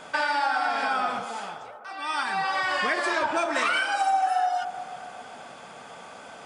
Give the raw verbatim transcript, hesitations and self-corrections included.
Come on. Wait till the public.